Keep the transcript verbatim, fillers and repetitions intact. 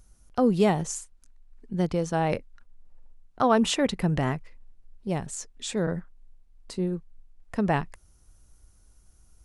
Oh, yes. That is, I... Oh, I'm sure to come back. Yes, sure. To come back.